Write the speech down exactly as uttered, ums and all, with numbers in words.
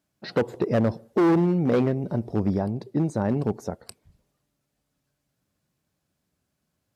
stopfte er noch Unmengen an Proviant in seinen Rucksack.